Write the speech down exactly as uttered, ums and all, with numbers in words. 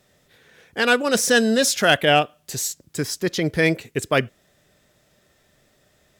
And I want to send this track out to, to Stitching Pink. It's by